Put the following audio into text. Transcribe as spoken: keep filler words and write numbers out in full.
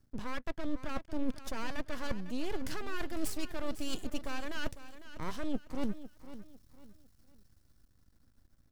भाटकं प्राप्तुं चालकः दीर्घमार्गं स्वीकरोति इति कारणात् अहं क्रुद्ध